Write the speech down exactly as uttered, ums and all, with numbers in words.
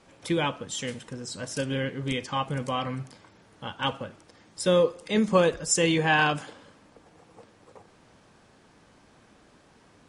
two output streams because I said there would be a top and a bottom uh, output. So input, let's say you have